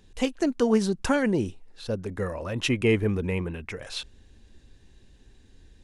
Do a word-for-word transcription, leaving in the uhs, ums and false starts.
"Take them to his attorney," said the girl, and she gave him the name and address.